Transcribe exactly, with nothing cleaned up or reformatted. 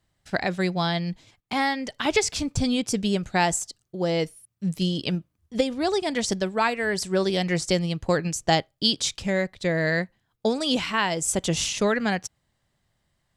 for everyone. And I just continue to be impressed with the, they really understood, the writers really understand the importance that each character only has such a short amount of time